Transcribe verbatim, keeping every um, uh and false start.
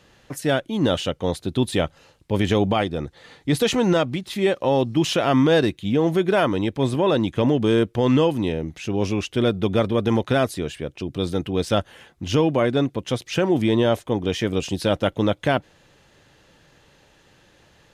i nasza konstytucja, powiedział Biden. Jesteśmy na bitwie o duszę Ameryki. Ją wygramy. Nie pozwolę nikomu, by ponownie przyłożył sztylet do gardła demokracji, oświadczył prezydent U S A Joe Biden podczas przemówienia w kongresie w rocznicę ataku na Capitol.